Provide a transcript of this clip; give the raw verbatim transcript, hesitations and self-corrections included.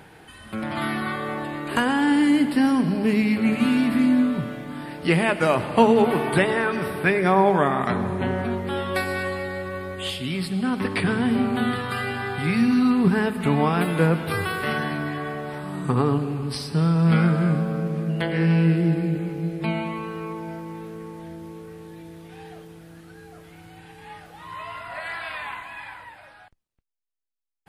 I don't believe you. You had the whole damn thing all wrong. She's not the kind you have to wind up on Sunday.